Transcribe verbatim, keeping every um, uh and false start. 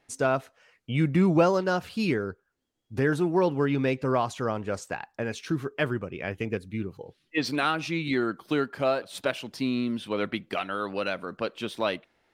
stuff. You do well enough here, there's a world where you make the roster on just that. And that's true for everybody. I think that's beautiful. Is Najee your clear-cut special teams, whether it be gunner or whatever, but just like